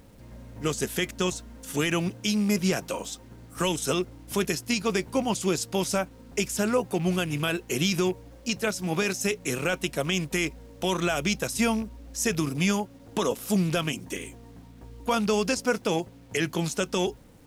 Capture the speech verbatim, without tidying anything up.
Los efectos fueron inmediatos. Russell fue testigo de cómo su esposa exhaló como un animal herido y tras moverse erráticamente por la habitación, se durmió profundamente. Cuando despertó, él constató